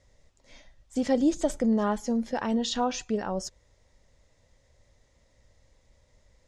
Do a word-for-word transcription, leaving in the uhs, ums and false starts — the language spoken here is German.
Sie verließ das Gymnasium für eine Schauspielausbildung.